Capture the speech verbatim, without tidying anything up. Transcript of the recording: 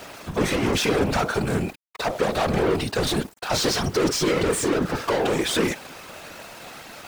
或许有些人他可能他表达没有问题，但是他市场对企业的资源不够，对，所以